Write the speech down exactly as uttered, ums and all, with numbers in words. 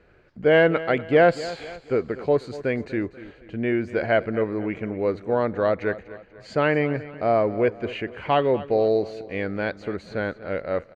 Then I guess the, the closest thing to, to news that happened over the weekend was Goran Dragic signing uh, with the Chicago Bulls, and that sort of sent a, a